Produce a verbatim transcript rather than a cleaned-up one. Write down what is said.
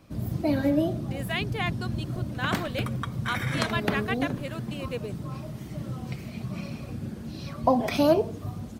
ডিজাইনটা একদম নিখুঁত না হলে আপনি আমার টাকাটা ফেরত দিয়ে দেবেন। ওপেন